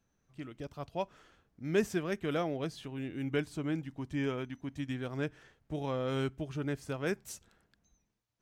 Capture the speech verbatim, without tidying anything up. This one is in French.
qui est le quatre à trois. Mais c'est vrai que là, on reste sur une, une belle semaine du côté, euh, du côté des Vernets pour, euh, pour Genève Servette.